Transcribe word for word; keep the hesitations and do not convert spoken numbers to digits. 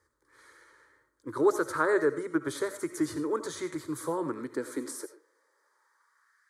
Ein großer Teil der Bibel beschäftigt sich in unterschiedlichen Formen mit der Finsternis.